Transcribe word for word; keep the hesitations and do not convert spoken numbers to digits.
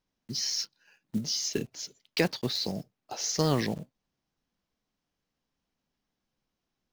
dix-sept quatre cents à Saint-Jean